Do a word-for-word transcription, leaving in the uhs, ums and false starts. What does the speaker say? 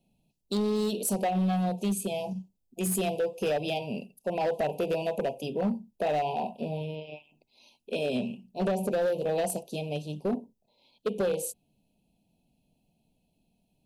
y sacaron una noticia diciendo que habían formado parte de un operativo para un, eh, un rastreo de drogas aquí en México. Y pues